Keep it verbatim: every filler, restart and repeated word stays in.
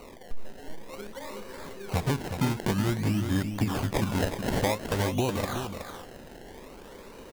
События комедии две тысячи двадцать пятого года.